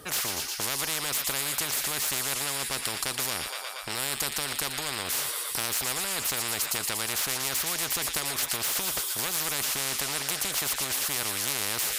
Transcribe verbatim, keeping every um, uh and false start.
во время строительства Северного потока-два. Но это только бонус. А основная ценность этого решения сводится к тому, что суд возвращает энергетическую сферу ЕС